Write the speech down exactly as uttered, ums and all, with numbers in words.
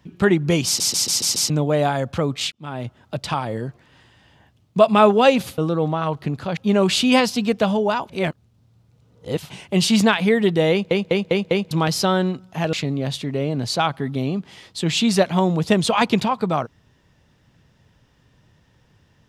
pretty basic in the way I approach my attire. But my wife, a little mild concussion, you know, she has to get the whole out here. If, and she's not here today. Hey, hey, hey, hey. My son had a concussion yesterday in a soccer game, so she's at home with him, so I can talk about it.